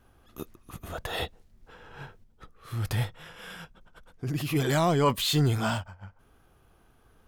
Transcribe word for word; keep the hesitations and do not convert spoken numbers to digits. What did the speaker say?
我得，我得离月亮还要皮人啊！